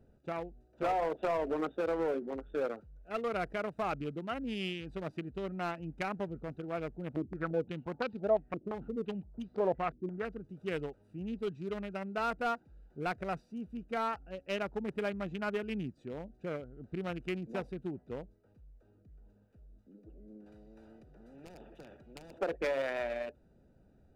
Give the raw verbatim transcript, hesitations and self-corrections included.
Ciao. Ciao, ciao, buonasera a voi, buonasera. Allora, caro Fabio, domani insomma si ritorna in campo per quanto riguarda alcune partite molto importanti, però facciamo subito un piccolo passo indietro e ti chiedo, finito il girone d'andata, la classifica era come te la immaginavi all'inizio? Cioè, prima di che iniziasse no. tutto? No, cioè, no, perché